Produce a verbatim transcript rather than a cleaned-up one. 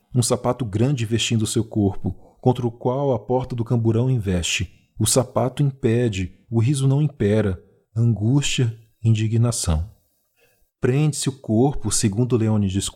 Um sapato grande vestindo seu corpo, contra o qual a porta do camburão investe. O sapato impede, o riso não impera. Angústia, indignação. Prende-se o corpo, segundo Leônidas